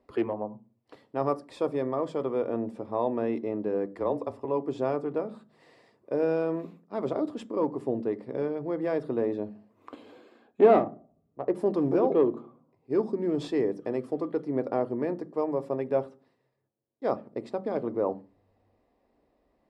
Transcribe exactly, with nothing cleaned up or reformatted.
Prima, man. Nou had Xavier Maus hadden we een verhaal mee in de krant afgelopen zaterdag. Uh, hij was uitgesproken, vond ik. Uh, hoe heb jij het gelezen? Ja. Maar ik vond hem wel ik ook. heel genuanceerd. En ik vond ook dat hij met argumenten kwam waarvan ik dacht... Ja, ik snap je eigenlijk wel.